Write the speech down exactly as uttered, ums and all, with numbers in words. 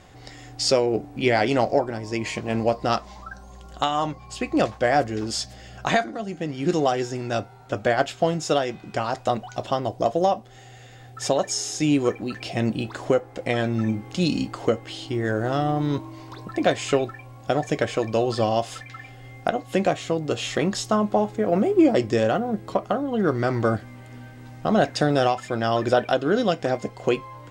So, yeah, you know, organization and whatnot. Um, speaking of badges, I haven't really been utilizing the, the badge points that I got on, upon the level up. So let's see what we can equip and de-equip here. Um, I think I showed... I don't think I showed those off. I don't think I showed the Shrink Stomp off yet. Well, maybe I did. I don't, I don't really remember. I'm going to turn that off for now, because I'd, I'd really like to have the Quake